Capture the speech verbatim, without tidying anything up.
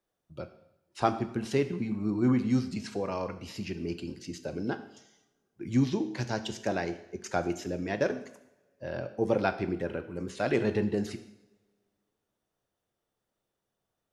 But some people said we, we, we will use this for our decision making system. And use ከታች እስከ ላይ ኤክስካቬት ስለሚያደርግ ኦቨርላፕ የሚደረጉ ለምሳሌ redundancy